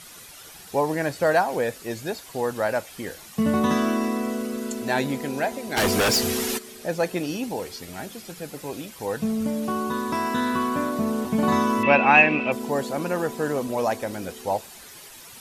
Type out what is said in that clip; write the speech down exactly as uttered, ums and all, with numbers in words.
What we're going to start out with is this chord right up here. Now you can recognize this as like an E voicing, right? Just a typical E chord. But I'm, of course, I'm going to refer to it more like I'm in the twelfth